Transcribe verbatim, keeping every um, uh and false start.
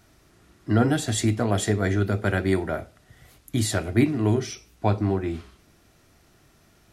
No necessita la seva ajuda per a viure, i servint-los pot morir.